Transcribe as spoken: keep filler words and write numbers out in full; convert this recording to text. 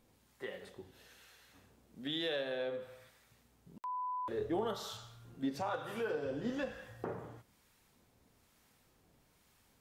Det er det sgu. Vi øh... Jonas, vi tager et lille, lille